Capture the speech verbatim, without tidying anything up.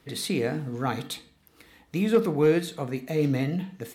to seer, write, these are the words of the Amen, the